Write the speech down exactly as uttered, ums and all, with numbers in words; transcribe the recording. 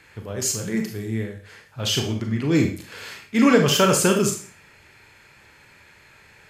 חברה ישראלית, והיא השירות במילואים. אילו למשל הסרט הזה